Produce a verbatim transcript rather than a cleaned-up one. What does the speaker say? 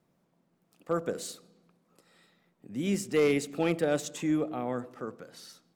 Purpose. These days point us to our purpose.